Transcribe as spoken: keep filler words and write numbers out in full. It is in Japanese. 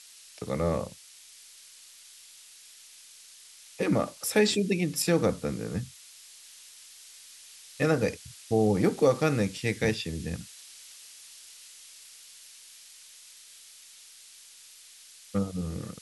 だから、え、まあ、最終的に強かったんだよね。え、なんか、こう、よくわかんない警戒心みたいな。うん。